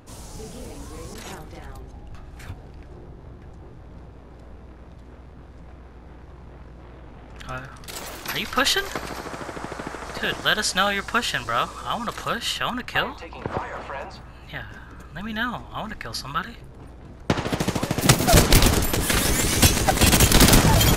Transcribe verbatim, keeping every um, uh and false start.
Beginning ring countdown. Uh, are you pushing? Dude, let us know you're pushing, bro. I want to push. I want to kill. I'm taking fire, friends. Yeah, let me know. I want to kill somebody.